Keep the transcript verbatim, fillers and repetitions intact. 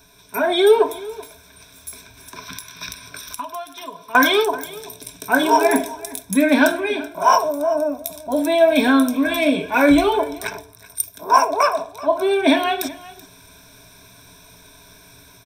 Are you? How about you? Are you? Are you very, very hungry? Oh, very hungry. Are you? Oh, very hungry.